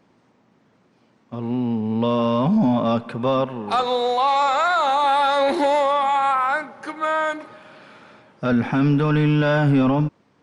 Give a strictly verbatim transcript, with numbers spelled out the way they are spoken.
আল্লাহু আকবার আল্লাহু আকবার আলহামদুলিল্লাহি রাব্বিল